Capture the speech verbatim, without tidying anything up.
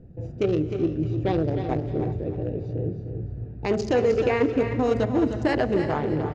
The state would be strangled by too much regulation. And so they began to propose a whole set of environments